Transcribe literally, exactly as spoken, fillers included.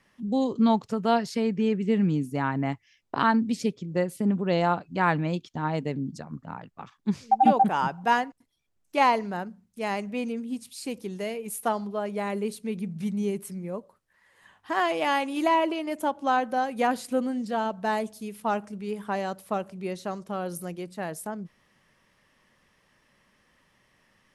Bu noktada şey diyebilir miyiz yani? Ben bir şekilde seni buraya gelmeye ikna edemeyeceğim galiba. Yok abi, ben gelmem. Yani benim hiçbir şekilde İstanbul'a yerleşme gibi bir niyetim yok. Ha yani ilerleyen etaplarda yaşlanınca belki farklı bir hayat, farklı bir yaşam tarzına geçersem